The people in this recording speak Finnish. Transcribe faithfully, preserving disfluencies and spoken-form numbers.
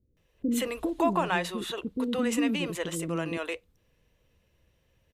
se niin kuin kokonaisuus, kun tuli sinne viimeiselle sivulle, niin oli